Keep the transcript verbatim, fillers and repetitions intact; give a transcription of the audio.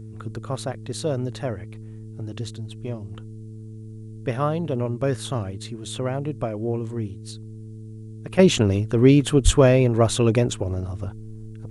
could the Cossack discern the Terek and the distance beyond. Behind and on both sides he was surrounded by a wall of reeds. Occasionally the reeds would sway and rustle against one another,